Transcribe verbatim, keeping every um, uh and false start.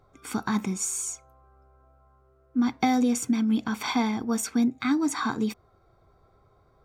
for others. My earliest memory of her was when I was hardly